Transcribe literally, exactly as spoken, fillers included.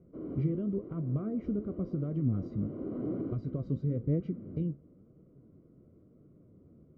gerando abaixo da capacidade máxima. A situação se repete em